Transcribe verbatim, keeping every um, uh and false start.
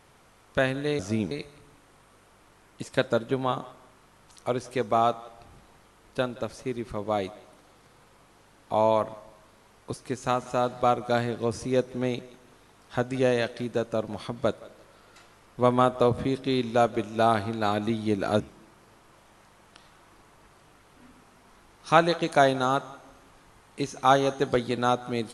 पहले इसका तर्जुमा और इसके बाद चंद तफसीरी फ़वाइद और उसके साथ साथ बारगाह गौसियत में हदिया अक़ीदत और मोहब्बत वमा तौफ़ीक़ी इल्ला बिल्लाहिल अलिय्यिल अज़ीम। खालिक़ कायनात इस आयत बय्यनात में